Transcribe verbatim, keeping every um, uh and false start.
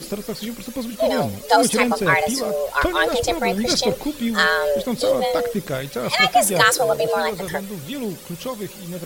Serca się po prostu pozbyć problemu. Umyć ręce, piwa, to nie nasz problem. Inwestor kupił, zresztą cała taktyka i cała strategia zarządu wielu kluczowych i